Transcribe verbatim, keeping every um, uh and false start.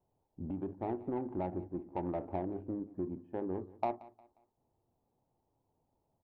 Die Bezeichnung leitet sich vom Lateinischen für die Cellos ab.